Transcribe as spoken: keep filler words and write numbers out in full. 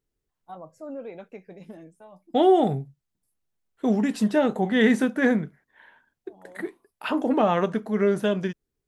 아, 막 손으로 이렇게 그리면서. 어, 그 우리 진짜 거기에 있었던 어, 그 한국말 알아듣고 그러는 사람들이